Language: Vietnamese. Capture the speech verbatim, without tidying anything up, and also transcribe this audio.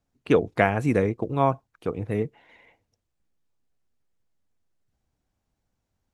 kiểu cá gì đấy cũng ngon kiểu như thế.